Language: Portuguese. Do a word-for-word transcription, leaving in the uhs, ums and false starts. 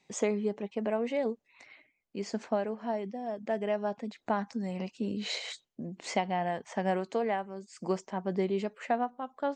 servia pra quebrar o gelo. Isso fora o raio da, da gravata de pato nele, que se a, gara, se a garota olhava, gostava dele, já puxava papo por causa